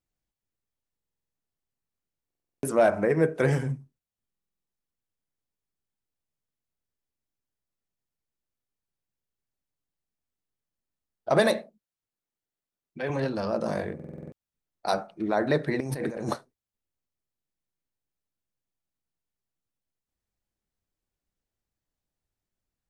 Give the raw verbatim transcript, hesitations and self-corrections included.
इस बार नहीं मित्र। अबे नहीं। भाई मुझे लगा था आप लाडले फील्डिंग सेट करेंगे।